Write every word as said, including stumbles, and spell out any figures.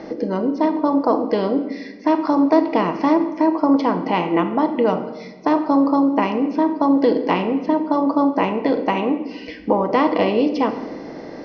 tướng, pháp không cộng tướng, pháp không tất cả pháp, pháp không chẳng thể nắm bắt được, pháp không không tánh, pháp không tự tánh, pháp không không tánh tự tánh. Bồ Tát ấy chẳng